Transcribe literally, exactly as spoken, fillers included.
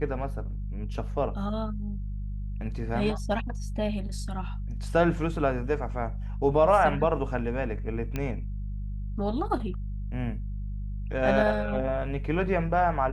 كده مثلا متشفره. اه، انت هي فاهمه؟ الصراحة تستاهل الصراحة. تستاهل الفلوس اللي هتدفع فعلا، وبراعم الصراحة برضو خلي بالك الاتنين. والله. امم انا آه نيكلوديان بقى مع